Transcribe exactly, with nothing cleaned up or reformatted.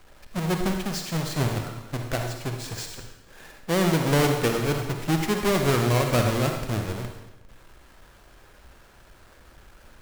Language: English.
of the Duchess Josiana, his bastard sister, and of Lord David, her future brother-in-law by the left hand,